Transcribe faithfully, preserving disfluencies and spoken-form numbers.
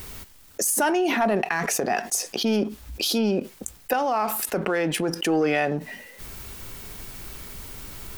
Sonny had an accident. He he fell off the bridge with Julian.